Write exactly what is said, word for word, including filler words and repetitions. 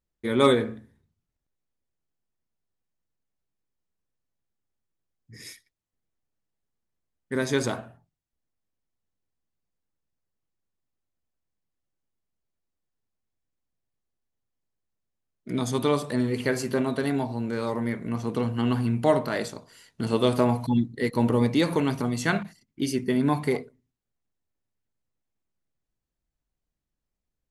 que lo logren. Graciosa. Nosotros en el ejército no tenemos donde dormir, nosotros no nos importa eso. Nosotros estamos com- eh, comprometidos con nuestra misión y si tenemos que